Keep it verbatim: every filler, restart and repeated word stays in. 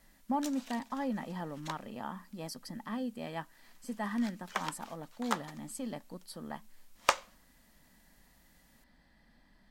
Mä oon nimittäin aina ihaillut Mariaa, Jeesuksen äitiä, ja sitä hänen tapansa olla kuuliainen sille kutsulle,